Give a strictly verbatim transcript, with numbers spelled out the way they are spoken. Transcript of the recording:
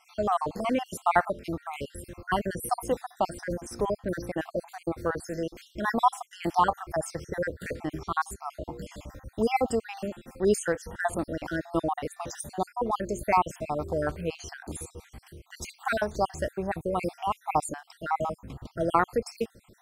Hello, my name is Barbara Pinkham. I'm an associate professor in the School of Nursing at Oakland University, and I'm also the endowed professor here at Brigham Hospital. We are doing research presently on noise, which is the number one dissatisfier for our patients. The two projects that we have going at present are alarm fatigue